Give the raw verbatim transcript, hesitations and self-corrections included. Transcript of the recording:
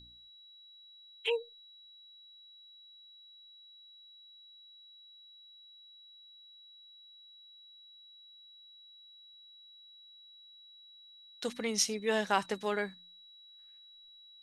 Tus principios dejaste por...